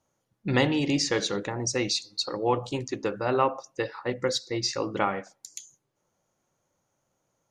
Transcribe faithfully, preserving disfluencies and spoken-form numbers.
Many research organizations are working to develop the hyperspatial drive.